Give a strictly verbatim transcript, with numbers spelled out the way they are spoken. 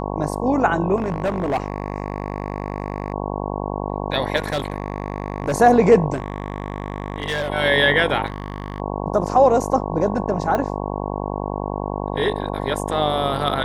مسؤول عن لون الدم الاحمر؟ ده وحياة خالتك. ده سهل جدا يا يا جدع. انت بتحور يا اسطى بجد؟ انت مش عارف ايه يا اسطى؟